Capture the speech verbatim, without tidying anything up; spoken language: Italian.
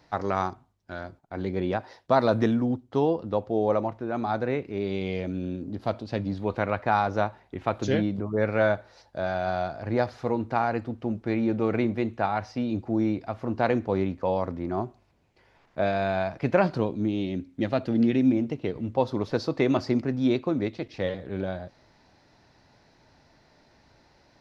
parla, eh, allegria, parla del lutto dopo la morte della madre e mh, il fatto, sai, di svuotare la casa, il fatto Sì, di dover eh, riaffrontare tutto un periodo, reinventarsi, in cui affrontare un po' i ricordi, no? Eh, che tra l'altro mi, mi ha fatto venire in mente che un po' sullo stesso tema, sempre di Eco, invece c'è il-